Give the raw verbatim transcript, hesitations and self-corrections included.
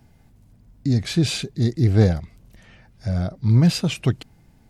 η εξής ιδέα. Ε, μέσα στο